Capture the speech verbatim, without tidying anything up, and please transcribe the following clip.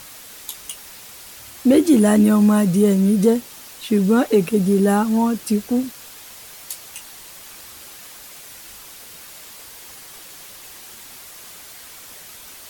méjìlá ni ọmọ adìẹ mi jẹ́ ṣùgbọ́n èkejìlá wọn ti kú